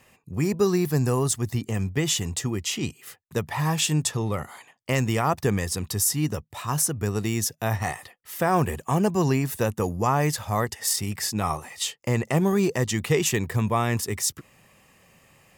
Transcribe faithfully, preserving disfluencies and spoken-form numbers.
We believe in those with the ambition to achieve, the passion to learn, and the optimism to see the possibilities ahead. Founded on a belief that the wise heart seeks knowledge, and Emory Education combines experience.